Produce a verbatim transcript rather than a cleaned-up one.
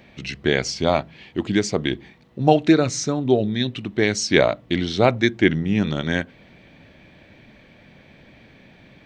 de P S A, eu queria saber, uma alteração do aumento do P S A, ele já determina, né,